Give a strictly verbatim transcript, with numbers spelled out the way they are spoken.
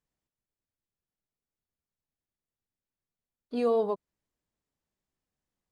Que ovo.